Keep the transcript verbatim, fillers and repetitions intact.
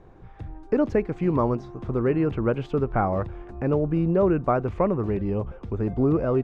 It'll take a few moments for the radio to register the power, and it will be noted by the front of the radio with a blue L E